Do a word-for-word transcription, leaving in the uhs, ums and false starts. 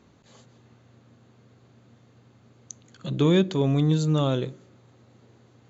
А до этого мы не знали.